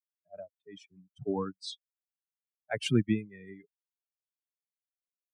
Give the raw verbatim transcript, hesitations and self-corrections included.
adaptation towards actually being a